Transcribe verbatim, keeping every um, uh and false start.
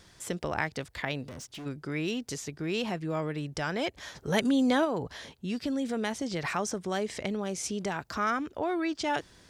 simple act of kindness. Do you agree? Disagree? Have you already done it? Let me know. You can leave a message at house of life N Y C dot com or reach out